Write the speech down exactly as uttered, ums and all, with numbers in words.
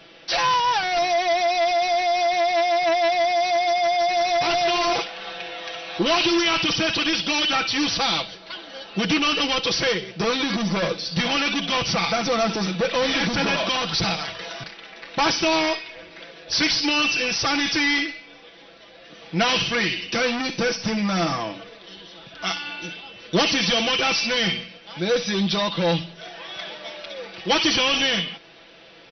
Pastor, what do we have to say to this God that you serve? We do not know what to say. The only good God. The only good God, sir. That's what I'm saying. The only good God. God, sir. Pastor, six months insanity, now free. Can you test him now? Uh, what is your mother's name? Mercy Njoko. What is your name?